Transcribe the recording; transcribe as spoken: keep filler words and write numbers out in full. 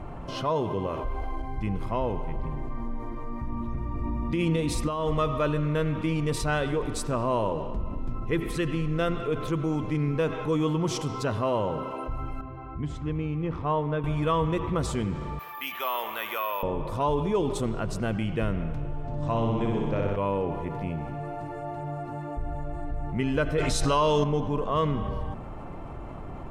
شاد olar dinxoh idin. Din-i İslam əvvəlindən din-i səy o ictihad, hifz dindən ötürü bu dində qoyulmuşdur cəhad. Müslimini xanə viran etməsin, biganə yad, xali olsun əcnəbidən, xanı bu dərgah din. Millət-i İslam u Qur'an